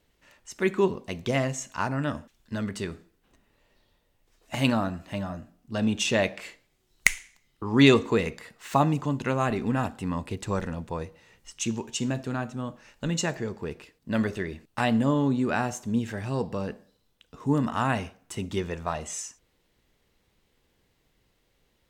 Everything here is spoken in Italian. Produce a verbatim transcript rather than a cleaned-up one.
It's pretty cool, I guess. I don't know. Number two. Hang on, hang on. Let me check real quick. Fammi controllare un attimo che torno poi. Ci, ci metto un attimo. Let me check real quick. Number three. I know you asked me for help, but who am I to give advice?